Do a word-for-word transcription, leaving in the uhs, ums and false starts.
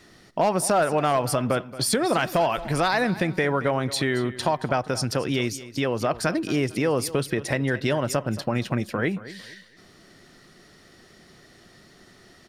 All of a sudden, well, not all of a sudden, but sooner than I thought, because I didn't think they were going to talk about this until E A's deal is up, because I think E A's deal is supposed to be a ten-year deal, and it's up in twenty twenty-three.